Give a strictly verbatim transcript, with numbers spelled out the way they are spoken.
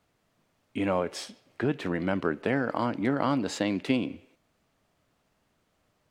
you know, it's good to remember they're on, you're on the same team.